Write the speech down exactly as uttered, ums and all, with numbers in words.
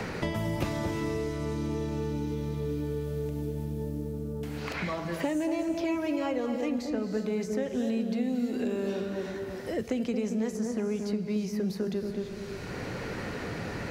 Feminine caring, I don't think so, but they certainly do uh, think it is necessary to be some sort of